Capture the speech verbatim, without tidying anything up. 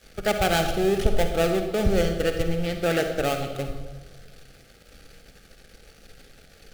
para su uso con productos de entretenimiento electrónico.